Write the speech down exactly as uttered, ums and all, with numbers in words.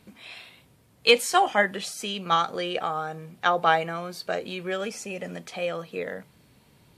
It's so hard to see motley on albinos, but you really see it in the tail here.